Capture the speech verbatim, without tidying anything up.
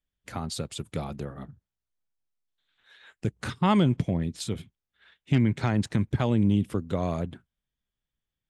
concepts of God there are. The common points of humankind's compelling need for God